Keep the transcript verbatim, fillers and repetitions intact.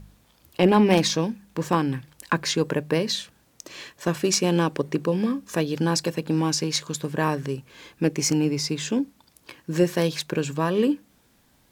ένα μέσο που θα είναι αξιοπρεπές, θα αφήσει ένα αποτύπωμα, θα γυρνάς και θα κοιμάσαι ήσυχο το βράδυ με τη συνείδησή σου, δεν θα έχεις προσβάλει